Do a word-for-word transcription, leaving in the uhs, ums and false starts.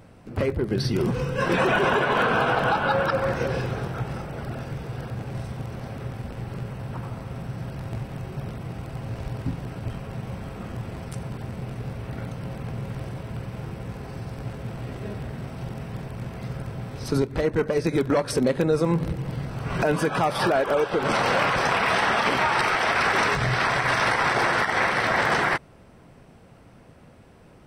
paper with you. So the paper basically blocks the mechanism and the cuff slide opens.